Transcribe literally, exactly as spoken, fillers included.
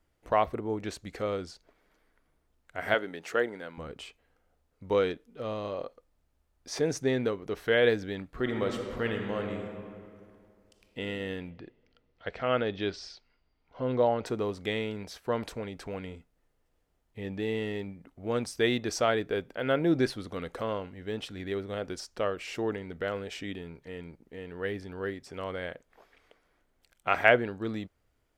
profitable just because I haven't been trading that much. But uh, since then, the the Fed has been pretty much printing money, and I kind of just hung on to those gains from twenty twenty. And then once they decided that, and I knew this was going to come eventually, they was going to have to start shorting the balance sheet and, and, and raising rates and all that. I haven't really